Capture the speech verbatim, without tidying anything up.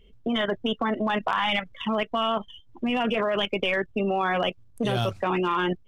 you know, the week went, went by and I'm kind of like, well, maybe I'll give her like a day or two more, like, who knows yeah. what's going on.